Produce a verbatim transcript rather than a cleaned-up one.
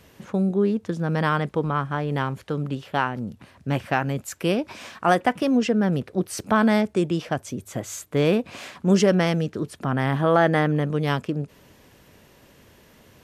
fungují, to znamená nepomáhají nám v tom dýchání mechanicky, ale taky můžeme mít ucpané ty dýchací cesty, můžeme mít ucpané hlenem nebo nějakým